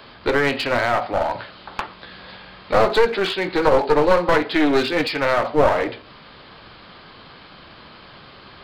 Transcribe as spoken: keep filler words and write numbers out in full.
that are inch and a half long. Now it's interesting to note that a one by two is inch and a half wide,